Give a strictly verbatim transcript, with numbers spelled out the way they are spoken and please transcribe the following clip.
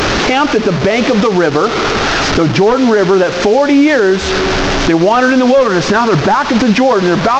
camped at the bank of the river, the Jordan River, that forty years they wandered in the wilderness. Now they're back at the Jordan. They're about